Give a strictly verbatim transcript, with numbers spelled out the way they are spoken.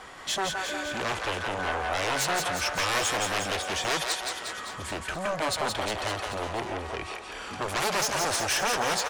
Sie auftreten nur Reise zum Spaß oder wegen des Geschäfts und wir tun das mit Rita Knobe Ulrich. Und weil das alles so schön ist,